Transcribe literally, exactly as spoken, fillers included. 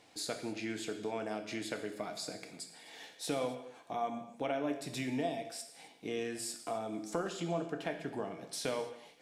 sucking juice or blowing out juice every five seconds. So um, what I like to do next is, um, first you want to protect your grommet. So